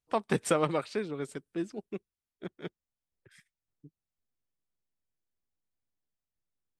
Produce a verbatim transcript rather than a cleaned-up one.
Attends, peut-être ça va marcher, j'aurai cette maison.